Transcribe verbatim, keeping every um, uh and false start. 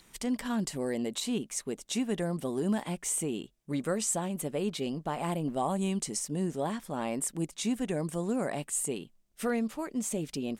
and contour in the cheeks with Juvederm Voluma X C. Reverse signs of aging by adding volume to smooth laugh lines with Juvederm Volure X C. For important safety information,